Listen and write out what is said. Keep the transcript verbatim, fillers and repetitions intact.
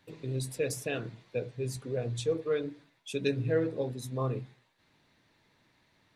in his testament that his grandchildren should inherit all this money.